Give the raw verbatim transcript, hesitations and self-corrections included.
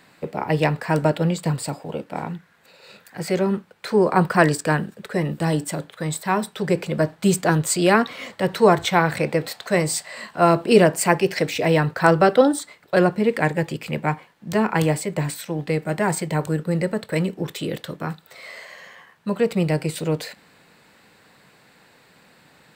აი ამ ქალბატონის დამსახურებაა. ასე რომ თუ ამ ქალისგან თქვენ დაიცავთ თქვენს თავს, თუ გექნებათ დისტანცია და თუ არ ჩაახედებთ თქვენს პირად საკითხებში აი ამ ქალბატონს, ყველაფერი კარგად იქნება და აი ასე დასრულდება და ასე დაგვირგვინდება თქვენი ურთიერთობა. მოკლედ მინდა გისურვოთ